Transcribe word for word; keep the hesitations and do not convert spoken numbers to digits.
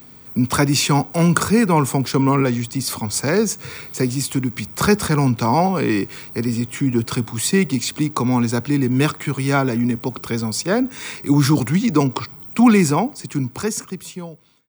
Une tradition ancrée dans le fonctionnement de la justice française. Ça existe depuis très très longtemps et il y a des études très poussées qui expliquent comment on les appelait les mercuriales à une époque très ancienne. Et aujourd'hui, donc, tous les ans, c'est une prescription